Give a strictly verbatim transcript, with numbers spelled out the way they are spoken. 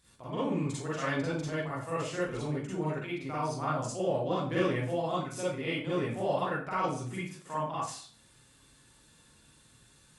The moon to which I intend to make my first trip is only two hundred eighty thousand miles, or one billion four hundred seventy-eight million four hundred thousand feet from us.